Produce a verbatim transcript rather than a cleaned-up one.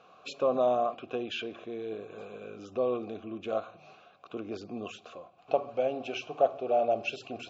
To na tutejszych zdolnych ludziach, których jest mnóstwo. To będzie sztuka, która nam wszystkim